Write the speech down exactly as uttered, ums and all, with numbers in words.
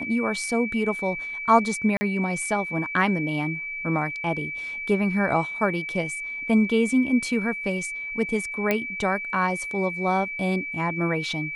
You are so beautiful. I'll just marry you myself when I'm the man," remarked Eddie, giving her a hearty kiss, then gazing into her face with his great dark eyes full of love and admiration.